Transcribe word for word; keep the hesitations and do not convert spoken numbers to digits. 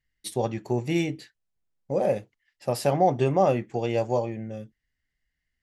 L'histoire du Covid. Ouais, sincèrement, demain, il pourrait y avoir une,